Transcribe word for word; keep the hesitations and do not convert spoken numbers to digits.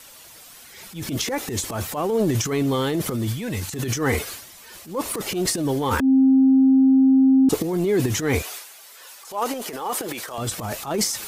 You can check this by following the drain line from the unit to the drain. Look for kinks in the line or near the drain. Clogging can often be caused by ice,